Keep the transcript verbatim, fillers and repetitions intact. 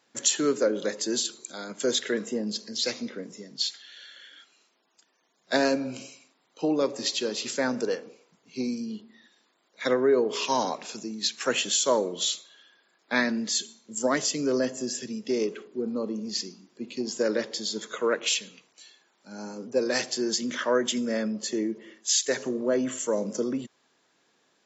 two of those letters, uh, First Corinthians and Second Corinthians. Um, Paul loved this church. He founded it. He had a real heart for these precious souls. And writing the letters that he did were not easy, because they're letters of correction. Uh, they're letters encouraging them to step away from the lead.